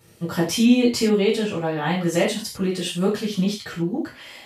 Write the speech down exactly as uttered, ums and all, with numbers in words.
Demokratie theoretisch oder rein gesellschaftspolitisch wirklich nicht klug.